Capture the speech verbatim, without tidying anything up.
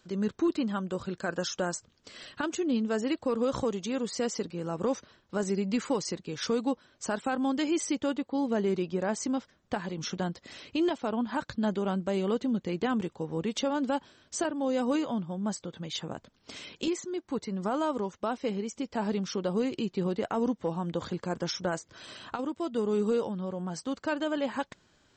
Владимир Путин ҳам дохил карда шудааст. ҳамчунин вазири корҳои хориҷии Русия Сергей Лавров, вазири дифоъ Сергей Шойгу, сарфармондеҳи Ситоди кул Валерий Герасимов таҳрим шуданд. ин нафарон ҳақ надоранд ба Иёлоти Муттаҳида Амрико ворид шаванд ва сармояҳои онҳо маснуд мешавад. исми Путин ва Лавров ба феҳристи таҳримшудаҳои Иттиҳоди Аврупо ҳам дохил карда шудааст. Аврупо дороиҳои онҳоро маснуд карда, вале ҳақ